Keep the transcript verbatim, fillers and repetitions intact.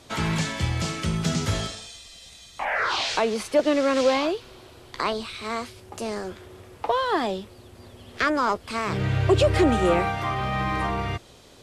Are you still going to run away? I have to. Why? I'm all packed. Would you come here?